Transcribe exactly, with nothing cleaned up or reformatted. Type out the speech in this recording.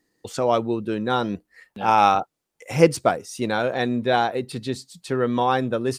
so I will do none. Yeah. Uh, headspace, you know, and uh, it, to just to remind the listeners